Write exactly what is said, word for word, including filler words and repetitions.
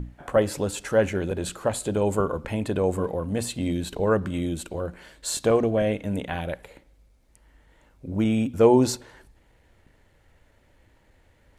priceless treasure that is crusted over or painted over or misused or abused or stowed away in the attic. We, those